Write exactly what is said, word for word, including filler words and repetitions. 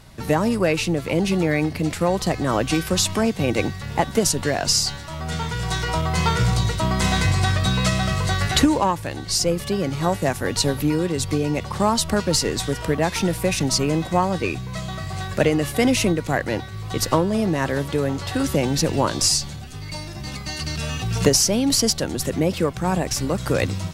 Evaluation of engineering control technology for spray painting at this address. Too often, safety and health efforts are viewed as being at cross purposes with production efficiency and quality. But in the finishing department, it's only a matter of doing two things at once. The same systems that make your products look good